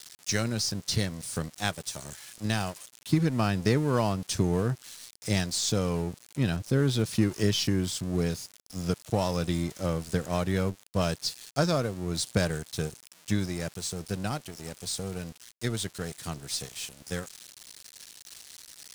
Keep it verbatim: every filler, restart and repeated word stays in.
Jonas and Tim from Avatar. Now, keep in mind, they were on tour, and so, you know, there's a few issues with the quality of their audio, but I thought it was better to do the episode than not do the episode, and it was a great conversation. They're